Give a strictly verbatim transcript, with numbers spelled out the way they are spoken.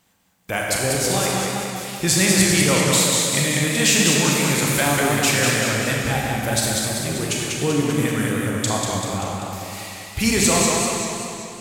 That's what it's like. His name is Pete Oakes, and in addition to working as a founder and chairman of an impact investing company, which William and Henry are going to talk about, Pete is also